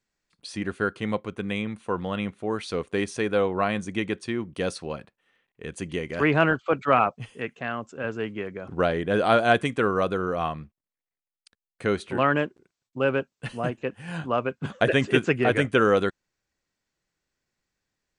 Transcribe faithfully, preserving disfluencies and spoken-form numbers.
Cedar Fair came up with the name for Millennium Force, so if they say that Orion's a Giga two, guess what? It's a Giga. three hundred foot drop, it counts as a Giga. Right. I, I think there are other um, coasters. Learn it, live it, like it, love it. I think that, it's a Giga. I think there are other